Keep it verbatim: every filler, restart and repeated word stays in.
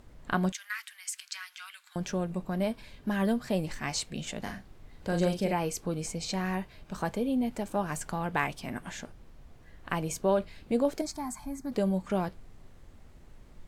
اما چون نتونست که جنجال رو کنترل بکنه، مردم خیلی خشمگین شدن. تا جایی که رئیس پلیس شهر به خاطر این اتفاق از کار برکنار شد. الیس بول میگفتش که از حزب دموکرات